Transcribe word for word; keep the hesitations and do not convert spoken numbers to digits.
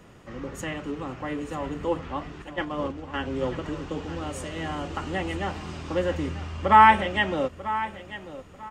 độ xe các thứ và quay video bên tôi đó. Anh em mà mua hàng nhiều các thứ thì tôi cũng sẽ tặng nha anh em nhá. Còn bây giờ thì bye bye anh em ở bye bye anh em ở